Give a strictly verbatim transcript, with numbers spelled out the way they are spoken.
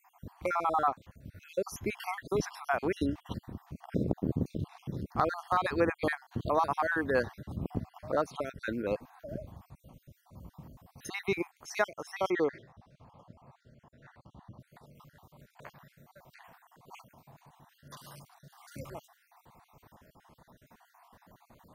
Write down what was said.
uh, let's be close to that win. I thought it would have been a lot harder to rush something, but see if you can see how, see how you're